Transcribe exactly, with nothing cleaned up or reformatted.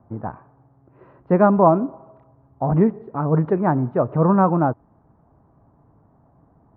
있습니다. 제가 한번 어릴, 아, 어릴 적이 아니죠. 결혼하고 나서